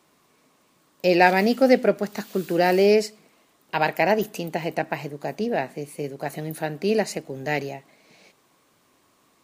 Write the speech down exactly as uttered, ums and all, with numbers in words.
El abanico de propuestas culturales abarcará distintas etapas educativas, desde educación infantil a secundaria.